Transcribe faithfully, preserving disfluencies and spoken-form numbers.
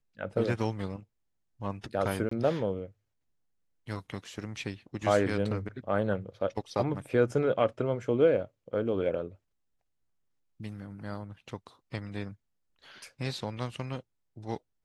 Ya tabii. Öyle de olmuyor lan. Mantık Ya kaybı. sürümden mi oluyor? Yok yok, sürüm şey ucuz Hayır fiyata canım. verip Aynen. Sa- çok Ama satmak. fiyatını arttırmamış oluyor ya. Öyle oluyor herhalde. Bilmiyorum ya, onu çok emin değilim. Neyse, ondan sonra bu